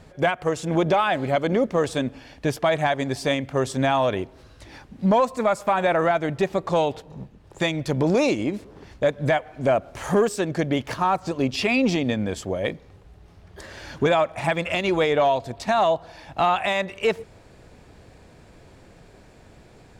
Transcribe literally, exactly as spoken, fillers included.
that person would die, and we'd have a new person despite having the same personality. Most of us find that a rather difficult thing to believe, that, that the person could be constantly changing in this way without having any way at all to tell. Uh, and if